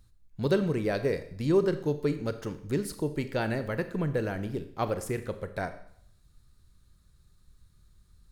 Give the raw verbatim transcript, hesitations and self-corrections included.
முதல் முறையாக தியோதர் கோப்பை மற்றும் வில்ஸ் கோப்பைக்கான வடக்கு மண்டல அணியில் அவர் சேர்க்கப்பட்டார்.